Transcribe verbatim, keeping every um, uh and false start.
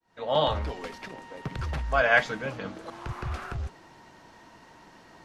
Long. Might have actually been him.